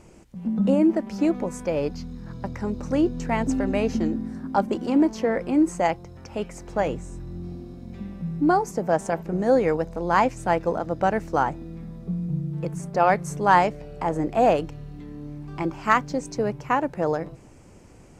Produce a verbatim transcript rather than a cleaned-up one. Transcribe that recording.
In the pupal stage, a complete transformation of the immature insect takes place. Most of us are familiar with the life cycle of a butterfly. It starts life as an egg and hatches to a caterpillar